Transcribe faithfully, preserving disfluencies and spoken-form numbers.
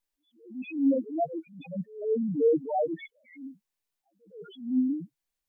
Solution was another contemporary worldwide expression of diversity